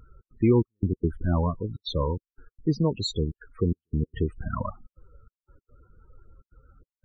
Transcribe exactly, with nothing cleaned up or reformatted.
The alternative power of the soul is not distinct from the cognitive power.